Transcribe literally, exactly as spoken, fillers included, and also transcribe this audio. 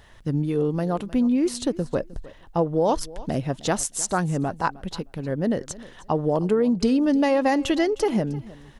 The mule may not have been used to the whip. A wasp may have just stung him at that particular minute. A wandering demon may have entered into him.